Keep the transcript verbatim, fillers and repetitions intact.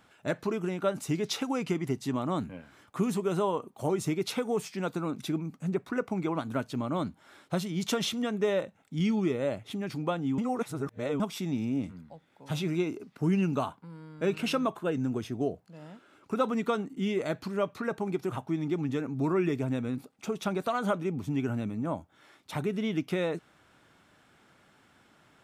애플이 그러니까 세계 최고의 기업이 됐지만은 네. 그 속에서 거의 세계 최고 수준이었던 지금 현재 플랫폼 기업을 만들었지만은 사실 이천십 년대 이후에 십 년 중반 이후에 왜 혁신이 음. 사실 그게 보이는가 음. 퀘션 마크가 있는 것이고 네. 그러다 보니까 이 애플이나 플랫폼 기업들이 갖고 있는 게 문제는 뭐를 얘기하냐면 초창기에 떠난 사람들이 무슨 얘기를 하냐면요. 자기들이 이렇게